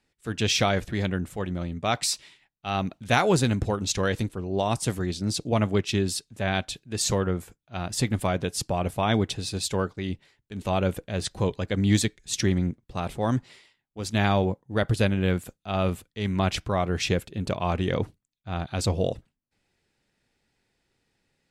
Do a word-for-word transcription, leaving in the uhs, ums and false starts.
for just shy of three hundred forty million bucks. Um, that was an important story, I think, for lots of reasons, one of which is that this sort of uh, signified that Spotify, which has historically been thought of as, quote, like a music streaming platform, was now representative of a much broader shift into audio uh, as a whole.